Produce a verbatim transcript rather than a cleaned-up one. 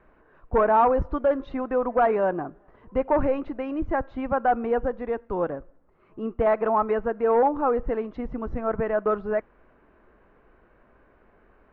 Coral Estudantil de Uruguaiana, decorrente de iniciativa da mesa diretora. Integram a mesa de honra o excelentíssimo senhor vereador José